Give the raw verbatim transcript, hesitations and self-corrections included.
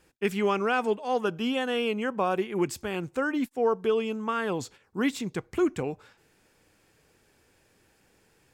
If you unraveled all the D N A in your body, it would span thirty-four billion miles, reaching to Pluto